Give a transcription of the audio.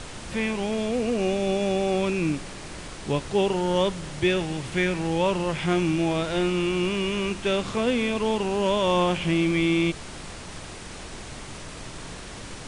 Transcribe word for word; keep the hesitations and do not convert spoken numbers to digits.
وقل رب اغفر وارحم وأنت خير الراحمين.